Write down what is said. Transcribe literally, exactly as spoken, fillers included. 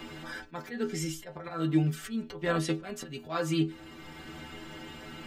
ma credo che si stia parlando di un finto piano sequenza di quasi